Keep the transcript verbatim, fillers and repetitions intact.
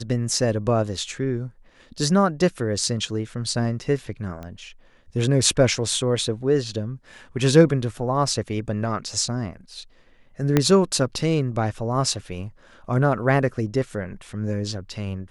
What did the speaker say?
has been said above is true, does not differ essentially from scientific knowledge. There is no special source of wisdom which is open to philosophy but not to science, and the results obtained by philosophy are not radically different from those obtained